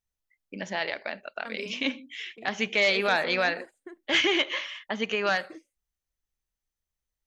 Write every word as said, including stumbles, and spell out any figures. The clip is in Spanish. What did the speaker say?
y no se daría cuenta también. también. Sí. Así que igual, igual. Así que igual.